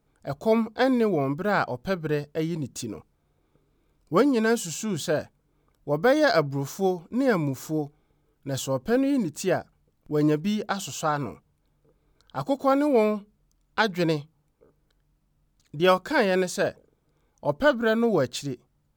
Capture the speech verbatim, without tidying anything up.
ɛkɔm ɛne wɔn bere a ɔpɛbrɛ ɛyi ne ti no. Wɔn nyinaa susuw sɛ wɔbɛyɛ aburofuo ne amufuo, na sɛ ɔpɛ no yi ne ti a wɔanya bi asosɔ ano. Akokɔ ne wɔn adwene deɛ ɔkaeɛ ne sɛ ɔpɛbrɛ no wɔ akyire,